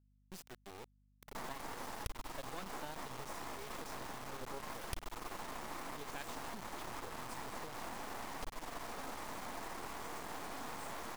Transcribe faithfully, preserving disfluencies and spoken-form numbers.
Mister Gould had once thought in his sagacious and honorable prayer. He attached too much importance to form.